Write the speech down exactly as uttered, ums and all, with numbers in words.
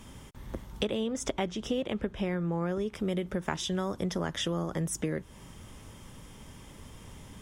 It aims to educate and prepare morally committed professional, intellectual, and spiritual